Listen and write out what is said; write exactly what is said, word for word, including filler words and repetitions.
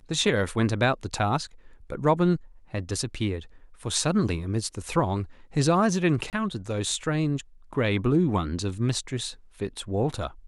The sheriff went about the task, but Robin had disappeared, for suddenly amidst the throng his eyes had encountered those strange grey-blue ones of Mistress Fitzwalter.